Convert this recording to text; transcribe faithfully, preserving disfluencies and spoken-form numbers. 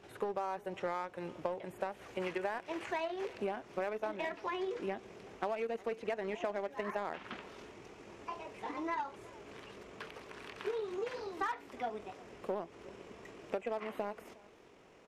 school bus and truck and boat and stuff. Can you do that? And plane. Yeah, whatever's on there. Airplane. Yeah. I want you guys to play together and you show her what things are. No. Me, me. Socks to go with it. Cool. Don't you love your socks?